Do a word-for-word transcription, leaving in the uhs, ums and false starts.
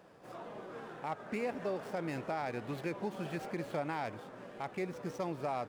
A perda orçamentária dos recursos discricionários, aqueles que são usados